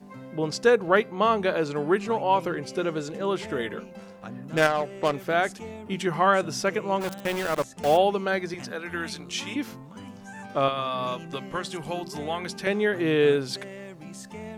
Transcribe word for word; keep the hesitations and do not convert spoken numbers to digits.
will instead write manga as an original author instead of as an illustrator. Now, fun fact, Ichihara had the second longest tenure out of all the magazine's editors-in-chief. Uh, the person who holds the longest tenure is